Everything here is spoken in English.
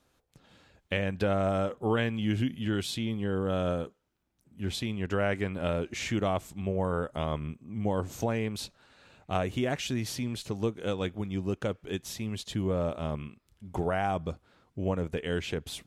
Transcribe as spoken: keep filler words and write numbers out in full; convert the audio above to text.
And uh, Ren, you you're seeing your uh, you're seeing your dragon uh, shoot off more um, more flames. Uh, he actually seems to look uh, like when you look up, it seems to uh, um, grab one of the airships